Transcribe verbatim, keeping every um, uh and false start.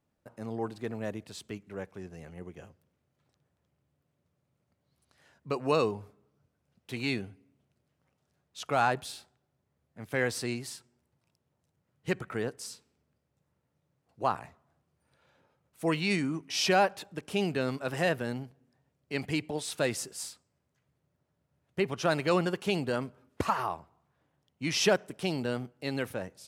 and the Lord is getting ready to speak directly to them. Here we go. But woe to you, scribes and Pharisees, hypocrites. Why? For you shut the kingdom of heaven in people's faces. People trying to go into the kingdom, pow, you shut the kingdom in their face.